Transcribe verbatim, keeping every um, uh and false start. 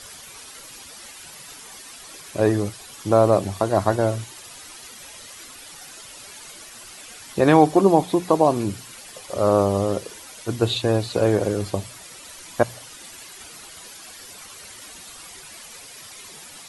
ايوه. لا لا، ما حاجه حاجه. يعني هو كله مبسوط طبعا. آه الدشاش، ايوه ايوه صح.